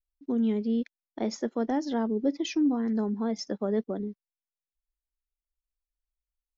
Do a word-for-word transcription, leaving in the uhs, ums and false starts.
بنیادی و استفاده از روابطشون با اندامها استفاده کنه.